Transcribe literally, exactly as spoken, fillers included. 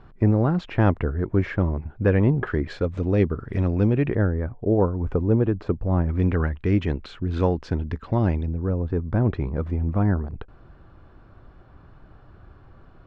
In the last chapter, it was shown that an increase of the labor in a limited area or with a limited supply of indirect agents results in a decline in the relative bounty of the environment.